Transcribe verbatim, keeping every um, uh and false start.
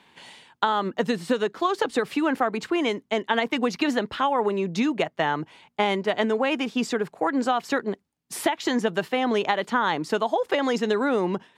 Um, so the close-ups are few and far between, and, and, and I think which gives them power when you do get them, and uh, and the way that he sort of cordons off certain sections of the family at a time. So the whole family's in the room